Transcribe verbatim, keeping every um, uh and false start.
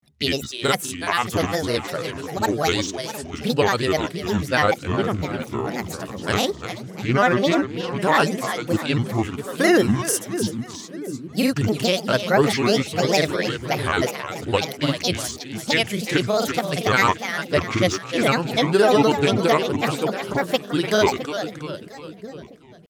You can get a grocery delivery that has like it's vegetable stuff like that that just, you know, a little thing that is perfectly good.